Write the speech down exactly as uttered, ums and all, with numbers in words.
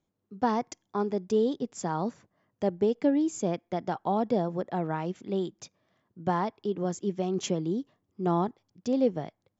But on the day itself, the bakery said that the order would arrive late, but it was eventually not delivered.